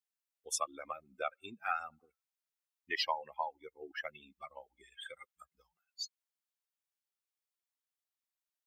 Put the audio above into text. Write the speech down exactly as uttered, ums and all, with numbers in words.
مسلماً در این امر نشانه‌های روشنی برای خردمندان است.